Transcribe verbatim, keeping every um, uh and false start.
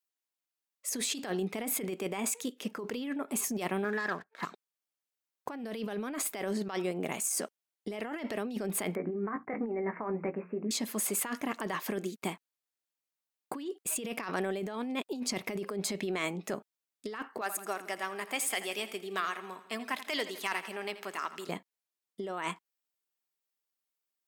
Suscitò l'interesse dei tedeschi che coprirono e studiarono la roccia. Quando arrivo al monastero sbaglio ingresso. L'errore però mi consente di imbattermi nella fonte che si dice fosse sacra ad Afrodite. Qui si recavano le donne in cerca di concepimento. L'acqua sgorga da una testa di ariete di marmo e un cartello dichiara che non è potabile. Lo è.